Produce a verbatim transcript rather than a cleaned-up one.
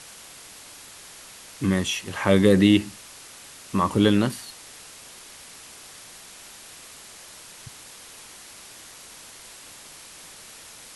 ماشي. الحاجة دي مع كل الناس؟